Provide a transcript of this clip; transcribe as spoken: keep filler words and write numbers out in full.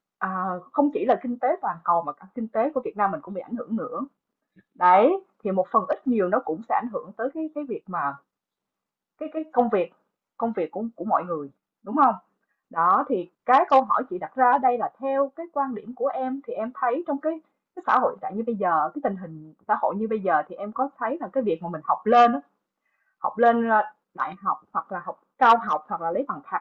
À, không chỉ là kinh tế toàn cầu mà cả kinh tế của Việt Nam mình cũng bị ảnh hưởng nữa. Đấy, thì một phần ít nhiều nó cũng sẽ ảnh hưởng tới cái cái việc mà cái cái công việc công việc của của mọi người, đúng không? Đó thì cái câu hỏi chị đặt ra ở đây là theo cái quan điểm của em thì em thấy trong cái cái xã hội tại như bây giờ, cái tình hình xã hội như bây giờ thì em có thấy là cái việc mà mình học lên á, học lên ờ, đại học hoặc là học cao học hoặc là lấy bằng thạc